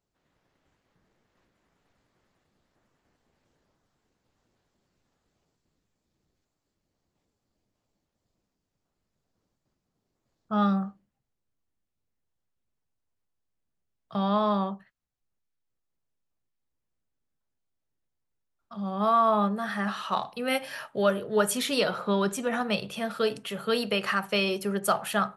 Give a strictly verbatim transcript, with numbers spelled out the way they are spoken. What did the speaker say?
嗯，哦哦，那还好，因为我我其实也喝，我基本上每一天喝只喝一杯咖啡，就是早上。